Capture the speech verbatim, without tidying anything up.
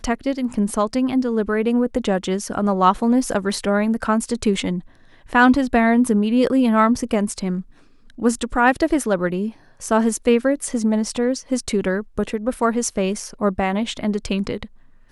protected in consulting and deliberating with the judges on the lawfulness of restoring the Constitution, found his barons immediately in arms against him, was deprived of his liberty, saw his favourites, his ministers, his tutor, butchered before his face, or banished and detainted.